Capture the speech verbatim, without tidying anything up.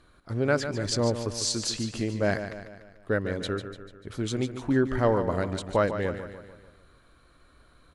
I've been asking myself since he came back, Graham answered, if there's any queer power behind his quiet manner.